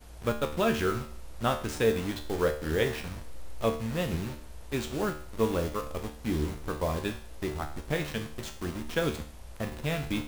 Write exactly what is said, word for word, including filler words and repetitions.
But the pleasure, not to say the useful recreation, of many is worth the labor of a few, provided the occupation is freely chosen, and can be